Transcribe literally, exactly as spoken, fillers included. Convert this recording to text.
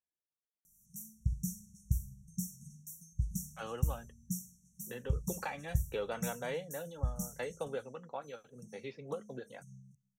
Ừ, đúng rồi. Để đội cũng canh á, kiểu, gần gần đấy, nếu như mà thấy công việc nó vẫn có nhiều thì mình phải hy sinh bớt công việc nhỉ?